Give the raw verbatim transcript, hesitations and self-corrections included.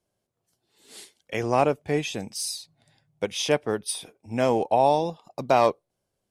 A lot of patience, but shepherds know all about